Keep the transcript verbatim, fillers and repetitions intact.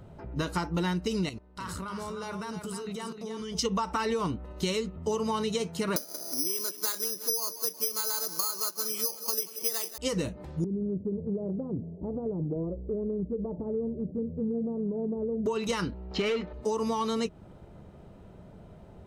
Diqqat bilan tinglang. Qahramonlardan tuzilgan o'ninchi batalyon Kelt o'rmoniga kirib, nemislarning suvosti kemalari bazasini yo'q qilish kerak edi. Buning uchun ulardan avvalambor o'ninchi batalyon uchun umuman noma'lum bo'lgan Kelt o'rmonini